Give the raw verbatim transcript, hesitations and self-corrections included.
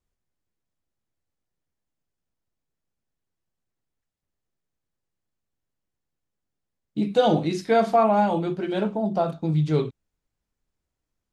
Então, isso que eu ia falar, o meu primeiro contato com videogame